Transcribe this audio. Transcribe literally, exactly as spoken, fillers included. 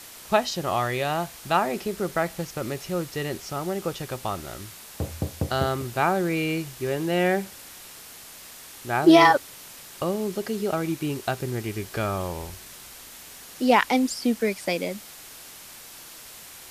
Question, Aria. Valerie came for breakfast, but Mateo didn't, so I'm gonna go check up on them. Um, Valerie, you in there? Valerie? Yep. Oh, look at you already being up and ready to go. Yeah, I'm super excited.